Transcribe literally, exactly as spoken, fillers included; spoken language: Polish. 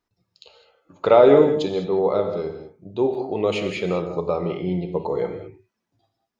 W kraju, gdzie nie było Ewy, duch unosił się nad wodami i niepokojem.